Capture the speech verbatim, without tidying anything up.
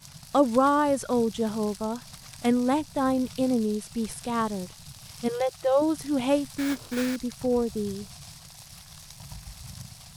Arise, O Jehovah, and let thine enemies be scattered, and let those who hate thee flee before thee.